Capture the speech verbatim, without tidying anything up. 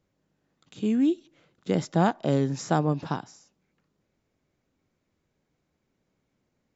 Kiwi Jetstar and Salonpas